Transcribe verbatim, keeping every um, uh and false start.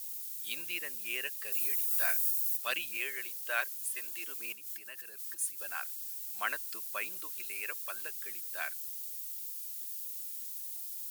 இந்திரன் ஏறக் கரியளித்தார். பரி ஏழளித்தார் செந்திருமேனி தினகரற்கு சிவனார். மணத்து பைந்துகிலேற பல்லக்களித்தார்.